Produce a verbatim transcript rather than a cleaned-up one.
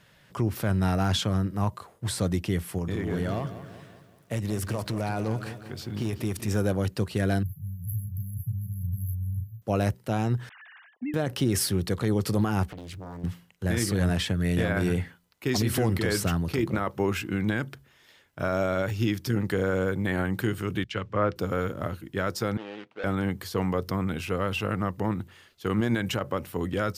klub fennállásának huszadik évfordulója. Igen. Egyrészt gratulálok, köszönjük. Két évtizede vagytok jelen palettán. Mivel készültök, ha jól tudom, áprilisban lesz Igen. olyan esemény, yeah. ami, ami fontos számotokra? Kétnapos ünnep. Uh, hívtunk uh, néhány külföldi csapat uh, játszani velünk szombaton és vasárnapon. Szóval minden csapat fog játszani.